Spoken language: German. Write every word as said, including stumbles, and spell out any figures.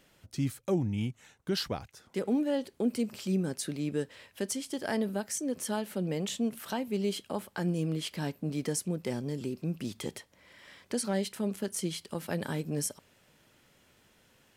tief Oni geschwat. Der Umwelt und dem Klima zuliebe verzichtet eine wachsende Zahl von Menschen freiwillig auf Annehmlichkeiten, die das moderne Leben bietet. Das reicht vom Verzicht auf ein eigenes